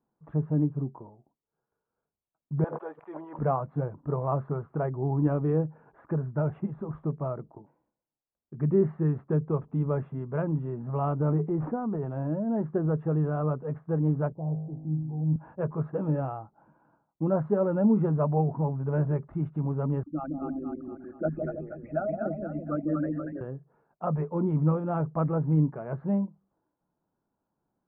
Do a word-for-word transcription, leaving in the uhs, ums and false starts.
přesaných rukou. Detektivní práce, prohlásil Strike úhňavě skrz další soustopárku. Kdysi jste to v té vaší branži zvládali i sami, ne? Než jste začali dávat externí zakázky týpům, jako jsem já. U nás si ale nemůže zabouchnout dveře k příštímu zaměstnání, aby o ní v novinách padla zmínka, jasný?